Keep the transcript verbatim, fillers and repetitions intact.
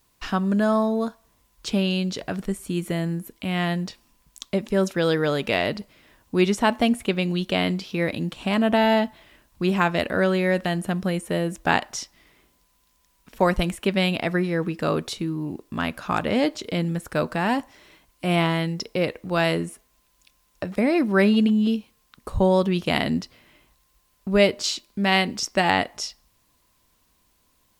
autumnal change of the seasons, and it feels really, really good. We just had Thanksgiving weekend here in Canada. We have it earlier than some places, but for Thanksgiving, every year we go to my cottage in Muskoka, and it was a very rainy, cold weekend, which meant that